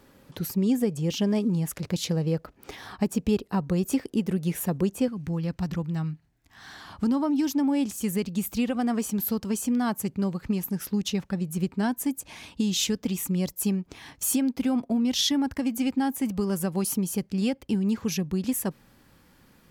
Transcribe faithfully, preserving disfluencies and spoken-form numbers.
У СМИ задержано несколько человек. А теперь об этих и других событиях более подробно. В Новом Южном Уэльсе зарегистрировано восемьсот восемнадцать новых местных случаев ковид девятнадцать и еще три смерти. Всем трем умершим от ковид девятнадцать было за восемьдесят лет, и у них уже были сопутствующие